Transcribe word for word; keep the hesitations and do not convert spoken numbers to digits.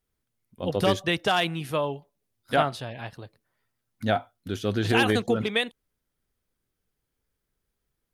Want Op dat, dat is... detailniveau gaan ja. zij eigenlijk. Ja, dus dat is, is heel eigenlijk een compliment.